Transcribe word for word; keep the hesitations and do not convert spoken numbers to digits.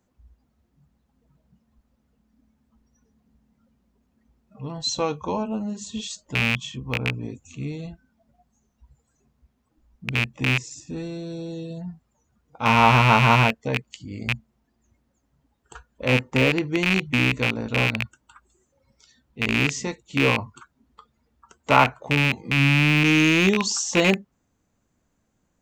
Lançou agora nesse instante. Bora ver aqui. B T C. Ah, tá aqui. Ether e B N B, galera. Olha. É esse aqui, ó. Tá com mil cento